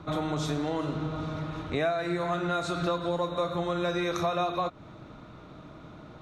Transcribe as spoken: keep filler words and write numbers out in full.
أنتم مسلمون يا أيها الناس اتقوا ربكم الذي خلقكم